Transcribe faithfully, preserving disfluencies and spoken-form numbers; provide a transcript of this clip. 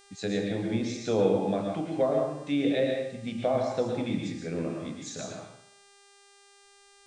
di serie che ho visto, ma tu quanti etti di pasta utilizzi per una pizza?